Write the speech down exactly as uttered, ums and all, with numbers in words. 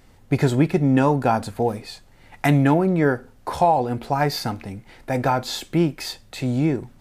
because we could know God's voice. And knowing your call implies something, that God speaks to you.